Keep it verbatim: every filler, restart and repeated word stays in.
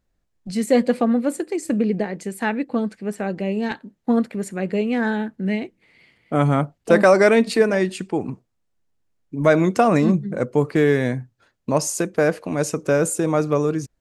De certa forma, você tem estabilidade, você sabe quanto que você vai ganhar, quanto que você vai ganhar, né? Aham. Tem Então, aquela garantia, né? E, tipo, vai muito além. uhum. É porque nosso C P F começa até a ser mais valorizado.